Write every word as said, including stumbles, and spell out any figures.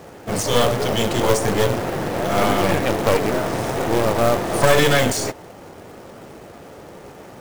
So happy to be in Key West again. Uh, Friday. Friday night.